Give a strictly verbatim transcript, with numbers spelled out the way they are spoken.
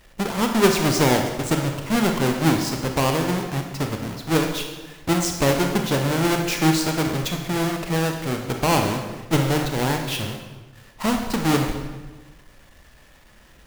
The obvious result is a mechanical use of the bodily activities which, in spite of the generally intrusive and interfering character of the body in mental action, have to be